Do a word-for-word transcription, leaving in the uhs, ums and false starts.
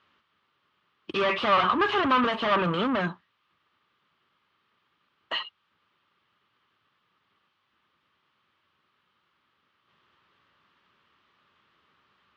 E aquela... Como é que era o nome daquela menina?